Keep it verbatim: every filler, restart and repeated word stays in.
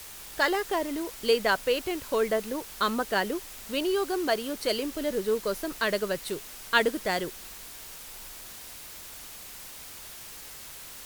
కళాకారులు లేదా పేటెంట్ హోల్డర్లు అమ్మకాలు, వినియోగం మరియు చెల్లింపుల రుజువు కోసం అడగవచ్చు, అడుగుతారు.